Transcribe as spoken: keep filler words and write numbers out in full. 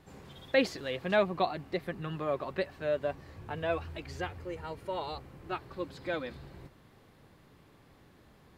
basically, if I know if I've got a different number or got a bit further, I know exactly how far that club's going.